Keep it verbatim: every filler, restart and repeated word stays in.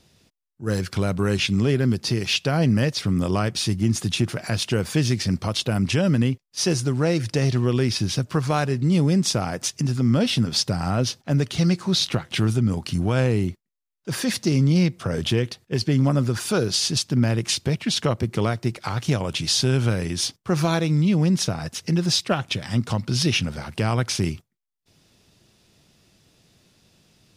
Rave collaboration leader Matthias Steinmetz from the Leipzig Institute for Astrophysics in Potsdam, Germany, says the Rave data releases have provided new insights into the motion of stars and the chemical structure of the Milky Way. The fifteen-year project has been one of the first systematic spectroscopic galactic archaeology surveys, providing new insights into the structure and composition of our galaxy.